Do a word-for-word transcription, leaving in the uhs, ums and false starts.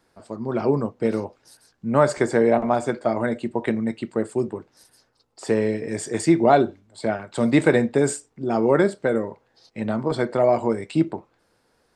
la Fórmula uno, pero no es que se vea más el trabajo en equipo que en un equipo de fútbol. Se, es, es igual, o sea, son diferentes labores, pero en ambos hay trabajo de equipo.